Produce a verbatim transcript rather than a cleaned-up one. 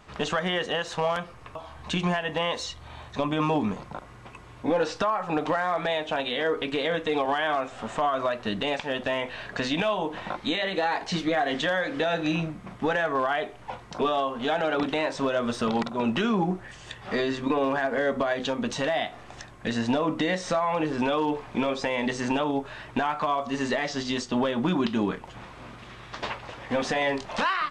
This right here is S one. Teach me how to dance. It's gonna be a movement. We're gonna start from the ground, man, trying to get every, get everything around as far as like the dance and everything. Cause you know, yeah, they got teach me how to jerk, Dougie, whatever, right? Well, y'all know that we dance or whatever. So what we're gonna do is we're gonna have everybody jump into that. This is no diss song. This is no, you know what I'm saying? This is no knockoff. This is actually just the way we would do it. You know what I'm saying?